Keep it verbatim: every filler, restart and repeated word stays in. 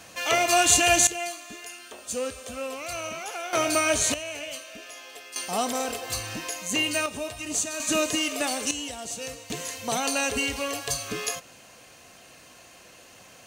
অবশেষে চৈত্র মাসে আমার জিনা ফকির শাহ যদি নাহি আসে মালা দিব